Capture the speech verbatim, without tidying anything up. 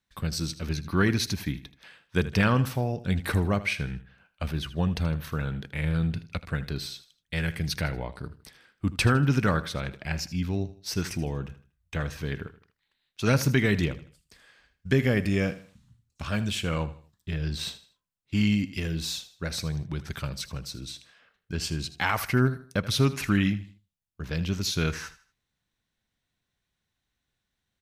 consequences of his greatest defeat, the downfall and corruption of his one-time friend and apprentice, Anakin Skywalker, who turned to the dark side as evil Sith Lord Darth Vader. So that's the big idea. Big idea behind the show is he is wrestling with the consequences. This is after Episode three, Revenge of the Sith.